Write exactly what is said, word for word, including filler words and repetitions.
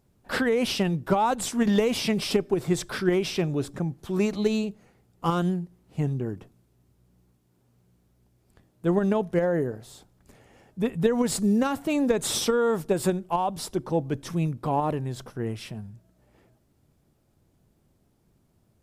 Creation, God's relationship with his creation was completely unhindered. There were no barriers. There was nothing that served as an obstacle between God and his creation.